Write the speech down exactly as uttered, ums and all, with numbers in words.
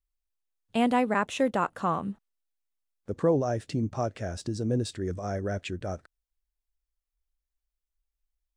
And i rapture dot com. The Pro-Life Team Podcast is a ministry of i rapture dot com.